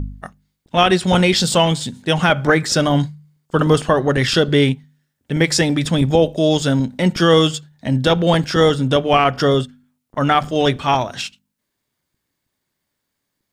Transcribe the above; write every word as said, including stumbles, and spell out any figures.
A lot of these One Nation songs, they don't have breaks in them for the most part where they should be. The mixing between vocals and intros and double intros and double outros are not fully polished.